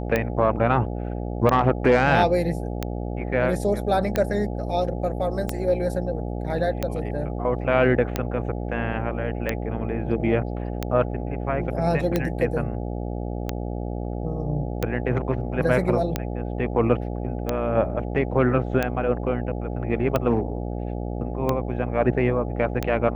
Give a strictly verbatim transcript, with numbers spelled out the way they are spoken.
सकते हैं, इन्फॉर्म्ड है ना, बना सकते हैं। हाँ भाई, ठीक है, रिसोर्स प्लानिंग कर सकते और परफॉर्मेंस इवैल्यूएशन में हाईलाइट कर सकते हैं, आउटलायर रिडक्शन कर सकते हैं, हाईलाइट लाइक एनोमलीज जो भी है, और सिंपलीफाई कर सकते हैं प्रेजेंटेशन प्रेजेंटेशन को सिंपलीफाई कर सकते हैं। स्टेक होल्डर्स स्टेक होल्डर्स जो है हमारे, उनको इंटरप्रेशन के लिए, मतलब उनको कुछ जानकारी चाहिए होगा कि कैसे क्या करना